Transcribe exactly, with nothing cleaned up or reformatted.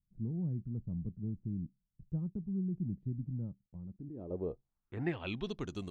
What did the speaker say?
Slow ആയിട്ടുള്ള സമ്പദ് വ്യവസ്ഥയിൽ സ്റ്റാർട്ടപ്പുകളിലേക്ക് നിക്ഷേപിക്കുന്ന പണത്തിന്റെ അളവ് എന്നെ അത്ഭുതപ്പെടുത്തുന്നു.